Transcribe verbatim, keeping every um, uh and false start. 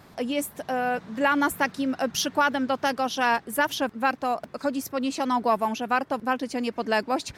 jest dla nas takim przykładem do tego, że zawsze warto chodzić z podniesioną głową, że warto walczyć o niepodległość.